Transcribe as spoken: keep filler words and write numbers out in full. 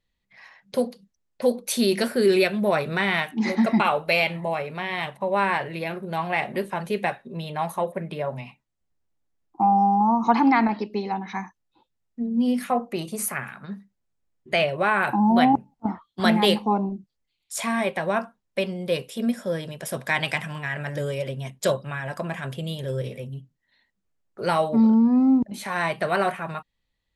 ทุกทุกทีก็คือเลี้ยงบ่อยมากแล้วกระเป๋าแบรนด์บ่อยมาก เพราะว่าเลี้ยงลูกน้องแหละด้วยความที่แบบมีน้องเขาคนเดียวไงอ๋อเขาทำงานมากี่ปีแล้วนะคะนี่เข้าปีที่สามแต่ว่าอ๋อเหมือนเหมือนทำงาเด็กนคนใช่แต่ว่าเป็นเด็กที่ไม่เคยมีประสบการณ์ในการทำงานมาเลยอะไรเงี้ยจบมาแล้วก็มาทำที่นี่เลยอะไรเงี้ยเราอืมใช่แต่ว่าเราทำมา